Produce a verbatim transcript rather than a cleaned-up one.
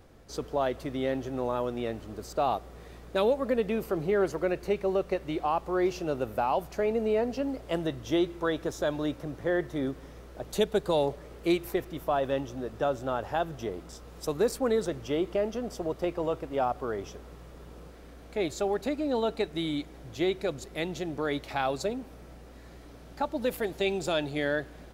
supply to the engine, allowing the engine to stop. Now what we're going to do from here is we're going to take a look at the operation of the valve train in the engine and the Jake brake assembly compared to a typical eight fifty-five engine that does not have Jakes. So this one is a Jake engine, so we'll take a look at the operation. Okay, so we're taking a look at the Jacobs engine brake housing. A couple different things on here.